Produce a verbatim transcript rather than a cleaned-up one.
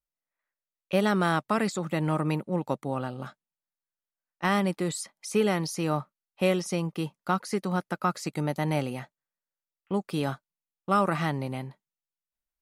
Elämää parisuhdenormin ulkopuolella. Äänitys Silensio, Helsinki, kaksituhattakaksikymmentäneljä. Lukija Laura Hänninen.